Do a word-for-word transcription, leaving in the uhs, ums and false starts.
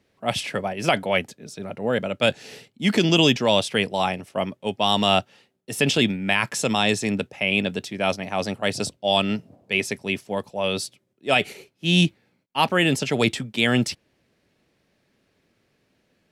rush Joe Biden. He's not going to, so you don't have to worry about it. But you can literally draw a straight line from Obama essentially maximizing the pain of the two thousand eight housing crisis on basically foreclosed. Like, he operated in such a way to guarantee